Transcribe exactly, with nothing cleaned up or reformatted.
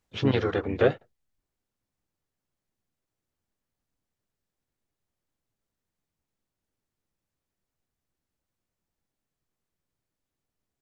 무슨 일을 해, 근데?